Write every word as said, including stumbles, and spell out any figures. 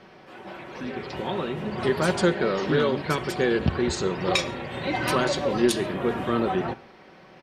I think it's quality. If I took a real complicated piece of uh, classical music and put in front of you,